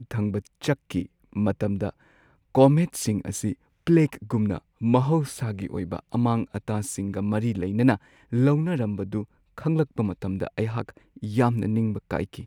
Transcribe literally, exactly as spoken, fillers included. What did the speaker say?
ꯊꯪꯕ ꯆꯛꯀꯤ ꯃꯇꯝꯗ ꯀꯣꯃꯦꯠꯁꯤꯡ ꯑꯁꯤ ꯄ꯭ꯂꯦꯒꯒꯨꯝꯅ ꯃꯍꯧꯁꯥꯒꯤ ꯑꯣꯏꯕ ꯑꯃꯥꯡ-ꯑꯇꯥꯁꯤꯡꯒ ꯃꯔꯤ ꯂꯩꯅꯅ ꯂꯧꯅꯔꯝꯕꯗꯨ ꯈꯪꯂꯛꯄ ꯃꯇꯝꯗ ꯑꯩꯍꯥꯛ ꯌꯥꯝꯅ ꯅꯤꯡꯕ ꯀꯥꯏꯈꯤ ꯫